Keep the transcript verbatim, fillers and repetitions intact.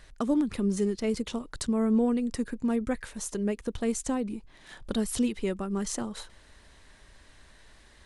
A woman comes in at eight o'clock tomorrow morning to cook my breakfast and make the place tidy, but I sleep here by myself.